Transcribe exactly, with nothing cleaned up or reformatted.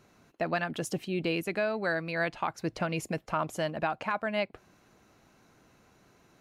that went up just a few days ago where Amira talks with Tony Smith Thompson about Kaepernick.